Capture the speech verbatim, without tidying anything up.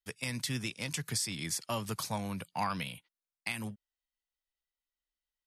into the intricacies of the cloned army and